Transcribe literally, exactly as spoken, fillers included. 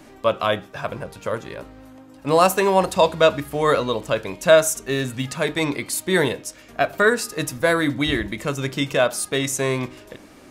but I haven't had to charge it yet. And the last thing I want to talk about before a little typing test is the typing experience. At first, it's very weird because of the keycap spacing.